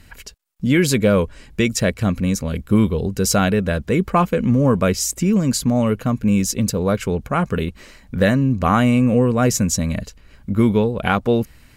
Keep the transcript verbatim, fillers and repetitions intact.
Years ago, big tech companies like Google decided that they profit more by stealing smaller companies' intellectual property than buying or licensing it. Google, Apple,